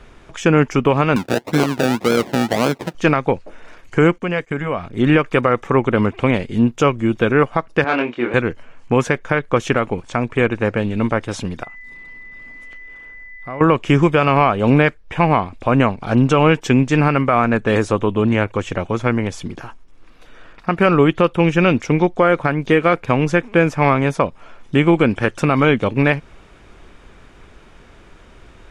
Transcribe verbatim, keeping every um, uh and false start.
혁신을 주도하는 대통령정부의 공방을 촉진하고 교육 분야 교류와 인력개발 프로그램을 통해 인적 유대를 확대하는 기회를 모색할 것이라고 장피에르 대변인은 밝혔습니다. 아울러 기후변화와 영내 평화, 번영, 안정을 증진하는 방안에 대해서도 논의할 것이라고 설명했습니다. 한편 로이터 통신은 중국과의 관계가 경색된 상황에서 미국은 베트남을 영내